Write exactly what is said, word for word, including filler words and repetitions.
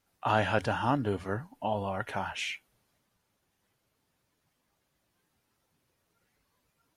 I had to hand over all our cash.